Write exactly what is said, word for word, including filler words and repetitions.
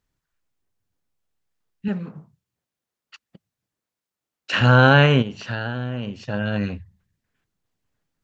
เห็น ใช่ ใช่ ใช่